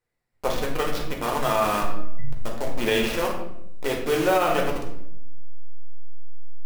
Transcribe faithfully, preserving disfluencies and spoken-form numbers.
passo entro ogni settimana una, una compilation e quella mi ha fatto